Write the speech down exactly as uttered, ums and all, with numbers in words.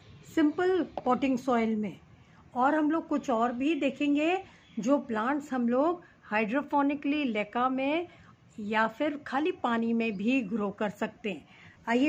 Simple potting soil में। और हम लोग कुछ और भी देखेंगे जो प्लांट्स हम लोग हाइड्रोपोनिकली लेका में या फिर खाली पानी में भी ग्रो कर सकते हैं। आइए